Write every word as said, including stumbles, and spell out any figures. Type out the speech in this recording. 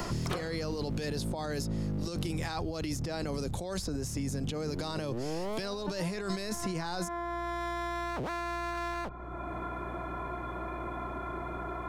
area a little bit as far as looking at what he's done over the course of the season. Joey Logano, been a little bit hit or miss. He has